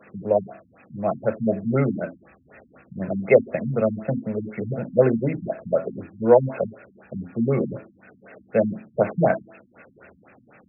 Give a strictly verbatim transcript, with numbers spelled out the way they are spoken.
blood might have more movement. I mean, I'm guessing, but I'm thinking that if you had an L E D backlight that was brighter and bluer, then perhaps